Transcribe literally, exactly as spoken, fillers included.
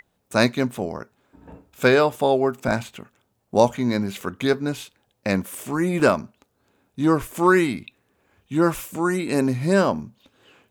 Thank Him for it. Fail forward faster, walking in His forgiveness and freedom. You're free. You're free in Him.